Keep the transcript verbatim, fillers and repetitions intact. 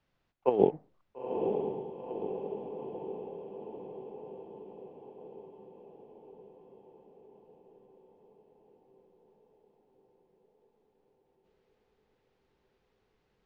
そう